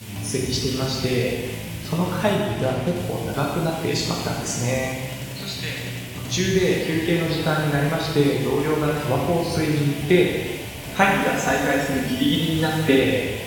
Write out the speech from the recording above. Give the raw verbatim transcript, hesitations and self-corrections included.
設していまして、その会議が結構長くなってしまったんですね。そして途中で休憩の時間になりまして、同僚がタバコを吸いに行って、会議が再開するギリギリになって